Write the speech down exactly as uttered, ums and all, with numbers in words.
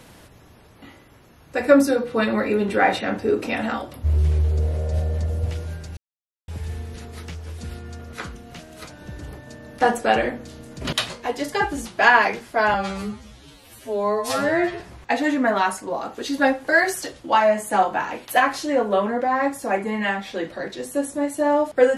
That comes to a point where even dry shampoo can't help. That's better. I just got this bag from Forward. I showed you my last vlog, which is my first Y S L bag. It's actually a loaner bag, so I didn't actually purchase this myself. For the